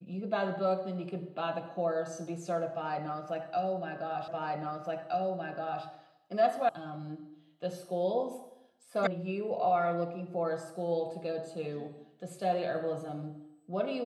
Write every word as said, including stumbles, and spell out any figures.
you could buy the book, then you could buy the course and be certified. And I was like, oh my gosh, buy. And I was like, oh my gosh. And that's what um, the schools. So you are looking for a school to go to to study herbalism. What do you